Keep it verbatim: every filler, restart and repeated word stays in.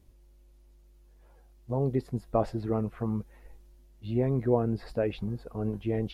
Long distance buses run from Jiangyuan's stations on Jianxi